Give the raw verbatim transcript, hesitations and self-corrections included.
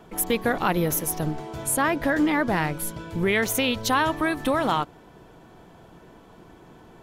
speaker audio system, side curtain airbags, rear seat child-proof door lock,